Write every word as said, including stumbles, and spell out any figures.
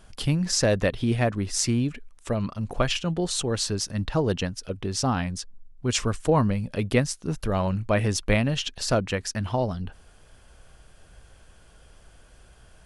King said that he had received from unquestionable sources intelligence of designs which were forming against the throne by his banished subjects in Holland.